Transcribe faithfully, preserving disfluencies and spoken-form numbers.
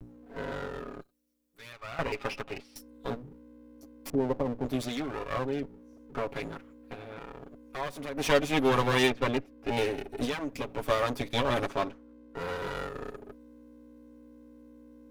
Uh, veva är det i första pris. tvåhundrafemton tusen euro, ja det är bra pengar. Uh, ja som sagt, det kördes igår och var ju ett väldigt uh, jämnt lopp på förhand tyckte jag i alla fall.